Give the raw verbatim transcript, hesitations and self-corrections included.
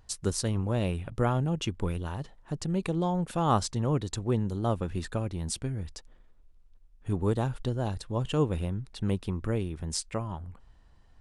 The same way, a brown Ojibwe lad had to make a long fast in order to win the love of his guardian spirit, who would after that watch over him to make him brave and strong.